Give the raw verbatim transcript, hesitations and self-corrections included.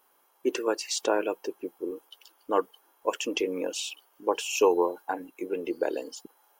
It was a style of the people, not ostentatious, but sober and evenly balanced.